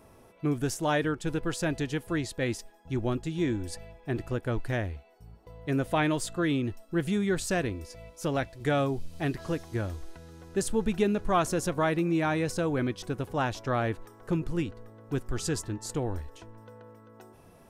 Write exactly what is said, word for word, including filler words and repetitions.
Move the slider to the percentage of free space you want to use and click OK. In the final screen, review your settings, select Go and click Go. This will begin the process of writing the I S O image to the flash drive, complete with persistent storage.